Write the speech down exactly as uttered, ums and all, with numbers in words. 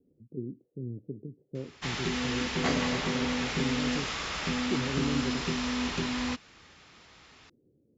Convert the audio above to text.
beats and for big sets and big notes. You know, remember